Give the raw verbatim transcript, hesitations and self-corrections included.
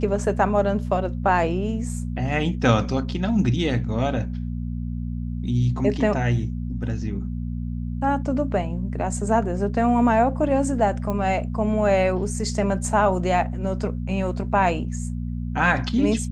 que você tá morando fora do país. É, então, eu tô aqui na Hungria agora. E como Eu que tá tenho. aí o Brasil? Tá tudo bem, graças a Deus. Eu tenho uma maior curiosidade como é, como é o sistema de saúde a- no outro- em outro país. Ah, aqui, Me tipo,